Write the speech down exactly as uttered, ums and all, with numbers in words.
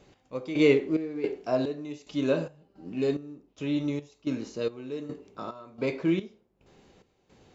Okay, okay, wait, wait, wait. I learn new skill ah. Learn three new skills. I will learn uh bakery.